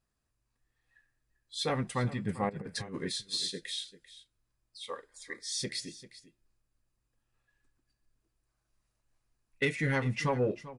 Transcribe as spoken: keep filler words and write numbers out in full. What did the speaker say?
seven twenty divided by two is six. Sorry, three sixty. If you're having trouble